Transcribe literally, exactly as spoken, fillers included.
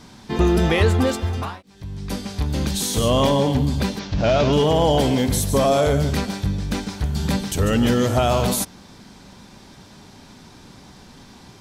Food business. Some have long expired. Turn your house